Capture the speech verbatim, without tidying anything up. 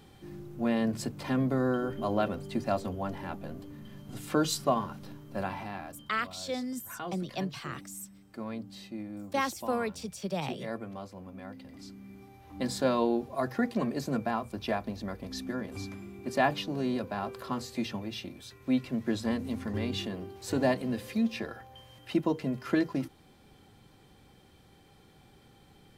When September eleventh, two thousand one happened, the first thought that I had actions was, and the impacts going to fast forward to today to Arab and Muslim Americans. And so our curriculum isn't about the Japanese American experience. It's actually about constitutional issues. We can present information so that in the future, people can critically